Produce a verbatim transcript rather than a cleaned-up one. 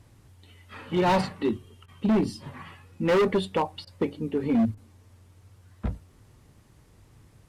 He asked it, please, never to stop speaking to him.